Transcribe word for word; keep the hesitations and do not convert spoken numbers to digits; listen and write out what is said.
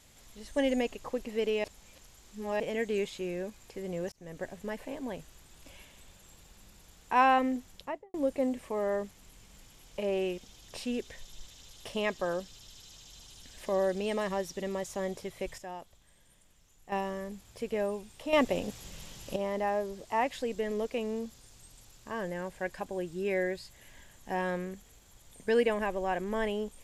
Just wanted to make a quick video to introduce you to the newest member of my family. Um, I've been looking for a cheap camper for me and my husband and my son to fix up uh, to go camping. And I've actually been looking, I don't know, for a couple of years. Um, really don't have a lot of money,